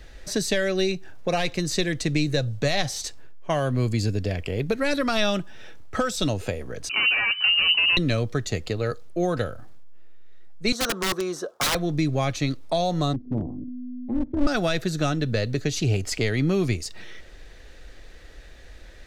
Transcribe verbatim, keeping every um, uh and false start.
necessarily what I consider to be the best horror movies of the decade, but rather my own personal favorites, in no particular order. These are the movies I will be watching all month long. My wife has gone to bed because she hates scary movies.